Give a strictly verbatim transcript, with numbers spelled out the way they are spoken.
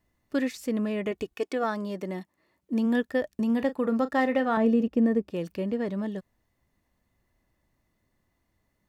പുരുഷ് സിനിമയുടെ ടിക്കറ്റ് വാങ്ങിയതിന് നിങ്ങൾക്ക് നിങ്ങടെ കുടുംബക്കാരുടെ വായിലിരിക്കുന്നത് കേൾക്കേണ്ടി വരുമല്ലോ.